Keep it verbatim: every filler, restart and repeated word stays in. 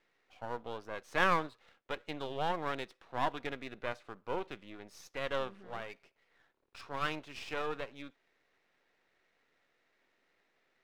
horrible as that sounds, but in the long run, it's probably going to be the best for both of you instead of mm-hmm. like trying to show that you